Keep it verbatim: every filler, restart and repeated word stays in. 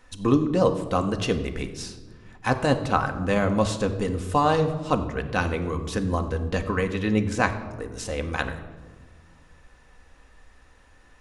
Blue delft on the chimney-piece. At that time, there must have been five hundred dining rooms in London decorated in exactly the same manner.